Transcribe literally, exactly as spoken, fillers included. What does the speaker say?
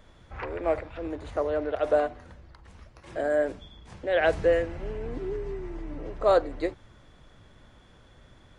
معك محمد ان شاء الله. اليوم نلعب آه نلعب كود الجيت